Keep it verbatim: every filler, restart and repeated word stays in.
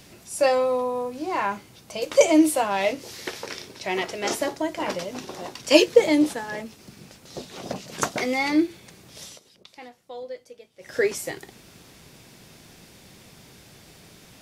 So, yeah, tape the inside. Try not to mess up like I did, but tape the inside. And then kind of fold it to get the crease in it.